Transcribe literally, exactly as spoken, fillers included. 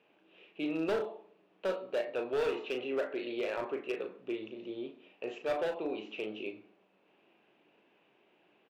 He noted that the world is changing rapidly and unpredictably, and Singapore too is changing.